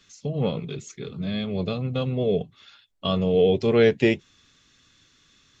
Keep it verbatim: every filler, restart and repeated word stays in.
そうなんですけどね。もうだんだんもう、あの、衰えて